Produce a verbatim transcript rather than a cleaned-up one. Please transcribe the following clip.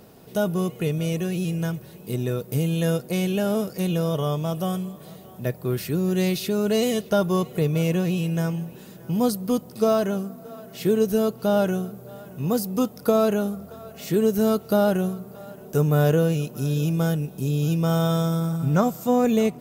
তব প্রেমেরই নাম এলো এলো এলো এলো রমাদান ডাকো সুরে সুরে তব প্রেমেরই নাম মজবুত করো শুদ্ধ করো মজবুত করো শুদ্ধ করো তোমারই ঈমান ঈমান নফলে